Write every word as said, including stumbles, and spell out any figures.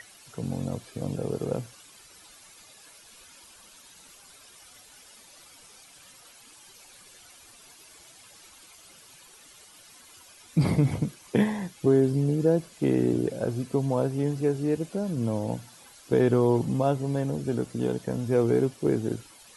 como una opción, la verdad. Pues mira que así como a ciencia cierta, no, pero más o menos de lo que yo alcancé a ver, pues es